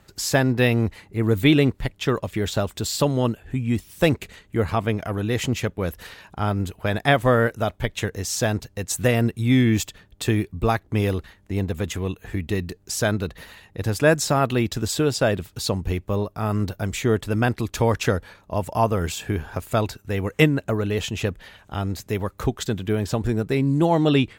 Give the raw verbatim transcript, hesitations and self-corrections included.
sending a revealing picture of yourself to someone who you think you're having a relationship with. And whenever that picture is sent, it's then used to blackmail the individual who did send it. It has led, sadly, to the suicide of some people, and I'm sure to the mental torture of others who have felt they were in a relationship and they were coaxed into doing something that they normally